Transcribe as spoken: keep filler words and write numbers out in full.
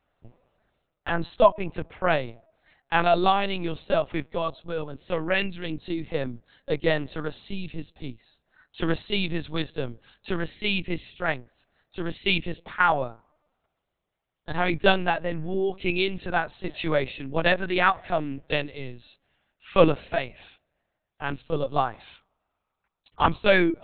and stopping to pray and aligning yourself with God's will and surrendering to Him again to receive His peace, to receive His wisdom, to receive His strength, to receive His power. And having done that, then walking into that situation, whatever the outcome then is, full of faith and full of life. I'm so